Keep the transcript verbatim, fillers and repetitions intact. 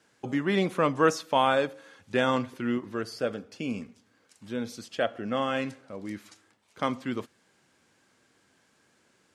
We'll be reading from verse five down through verse seventeen. Genesis chapter nine, uh, we've come through the